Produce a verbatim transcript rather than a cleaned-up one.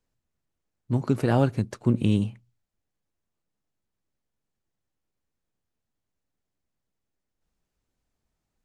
ممكن في الاول كانت تكون ايه؟